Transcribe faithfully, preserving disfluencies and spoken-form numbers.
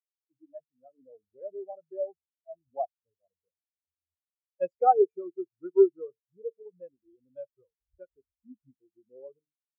As you mentioned, now we know where they want to build and what they want to build. As Skye shows us, rivers are a beautiful amenity in the metro, except that few people do more than